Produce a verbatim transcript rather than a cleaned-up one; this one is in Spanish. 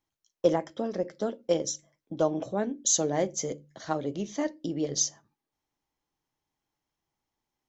El actual rector es don Juan Solaeche Jaureguizar y Bielsa.